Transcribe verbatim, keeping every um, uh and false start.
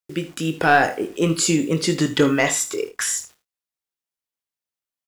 bit deeper into into the domestics.